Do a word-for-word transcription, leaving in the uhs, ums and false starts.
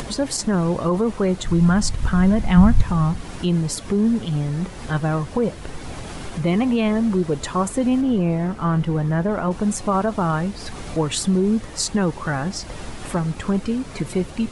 of snow over which we must pilot our top in the spoon end of our whip. Then again we would toss it in the air onto another open spot of ice or smooth snow crust from twenty to fifty